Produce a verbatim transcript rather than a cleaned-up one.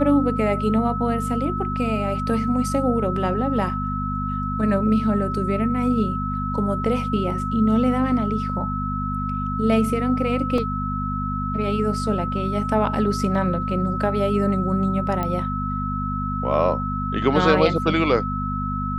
preocupe que de aquí no va a poder salir porque esto es muy seguro, bla, bla, bla. Bueno, mijo, lo tuvieron allí como tres días y no le daban al hijo. Le hicieron creer que había ido sola, que ella estaba alucinando, que nunca había ido ningún niño para allá. Wow. ¿Y cómo se No, llama y al esa fin película?